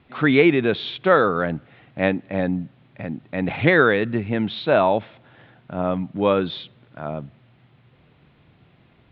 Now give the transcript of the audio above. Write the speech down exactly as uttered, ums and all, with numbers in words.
created a stir, and and and and, and Herod himself um, was uh,